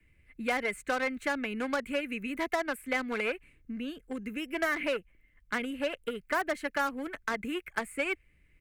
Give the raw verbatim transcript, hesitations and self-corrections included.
या रेस्टॉरंटच्या मेनूमध्ये विविधता नसल्यामुळे मी उद्विग्न आहे आणि हे एका दशकाहून अधिक असे